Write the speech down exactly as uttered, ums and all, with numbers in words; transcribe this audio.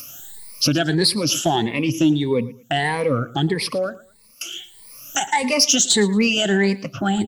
So, Devin, this was fun. Anything you would add or underscore? I guess just to reiterate the point